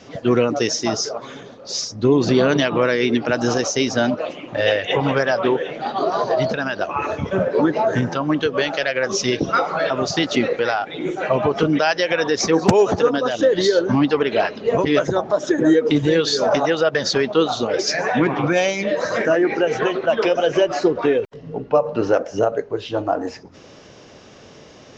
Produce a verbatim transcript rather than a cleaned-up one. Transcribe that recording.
durante esses doze anos e agora indo para dezesseis anos é, como vereador de Tremedal. Então, muito bem, quero agradecer a você, Tico, pela oportunidade e agradecer o povo tremedalense. Né? Muito obrigado. Vamos fazer uma parceria. Que Deus, que Deus abençoe todos nós. Muito bem, está aí o presidente da Câmara, Zé de Solteiro. O papo do Zap Zap é coisa de jornalista.